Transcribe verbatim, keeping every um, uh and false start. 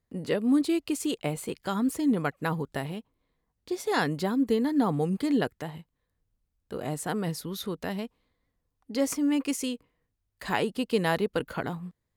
جب مجھے کسی ایسے کام سے نمٹنا ہوتا ہے جسے انجام دینا ناممکن لگتا ہے تو ایسا محسوس ہوتا ہے جیسے میں کسی کھائی کے کنارے پر کھڑا ہوں۔